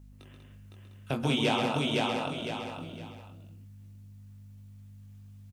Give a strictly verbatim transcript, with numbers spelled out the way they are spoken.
很不一样，不一样，不一样，不一样。